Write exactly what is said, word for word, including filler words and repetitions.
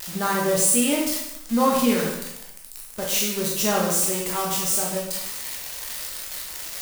neither see it nor hear it, but she was jealously conscious of it.